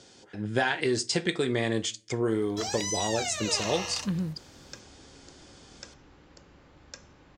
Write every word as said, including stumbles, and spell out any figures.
That is typically managed through the wallets themselves. Mm-hmm.